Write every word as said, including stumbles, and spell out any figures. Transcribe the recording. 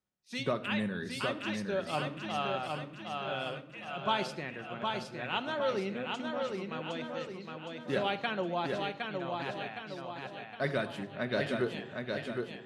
See, documentaries. I, see, I'm just a, I'm just a, I'm, uh, a bystander. A bystander. I'm not really into it. I'm not really into my wife. Really my wife. Yeah. So I kind of watch. Yeah. So I kind of watch. I kind of watch. I got you. I got you. I got you.